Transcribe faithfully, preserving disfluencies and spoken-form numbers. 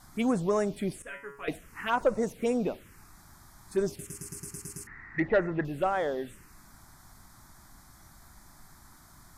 he was willing to sacrifice half of his kingdom to this because of the desires